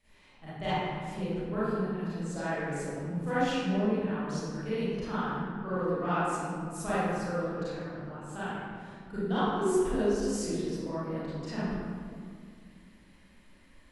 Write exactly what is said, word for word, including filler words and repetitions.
And then Faith, working at his diary, said, in the fresh morning hours and forgetting time, early rising, in spite of his early retirement last night, could not be supposed to suit his oriental temper.